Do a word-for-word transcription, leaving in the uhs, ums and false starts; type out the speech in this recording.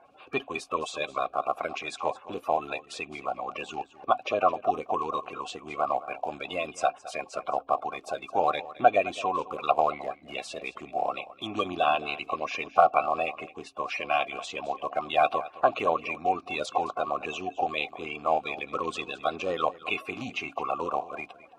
Per questo, osserva Papa Francesco, le folle seguivano Gesù, ma c'erano pure coloro che lo seguivano per convenienza, senza troppa purezza di cuore, magari solo per la voglia di essere più buoni. In duemila anni, riconosce il Papa, non è che questo scenario sia molto cambiato. Anche oggi molti ascoltano Gesù come quei nove lebbrosi del Vangelo che, felici con la loro